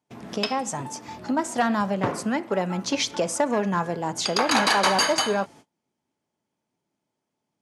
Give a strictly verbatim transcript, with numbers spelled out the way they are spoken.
Գերազանց։ Հիմա սրան ավելացնում ենք, ուրեմն ճիշտ կեսը, որն ավելացրել ենք, մոտավորապես յուրաքանչյուր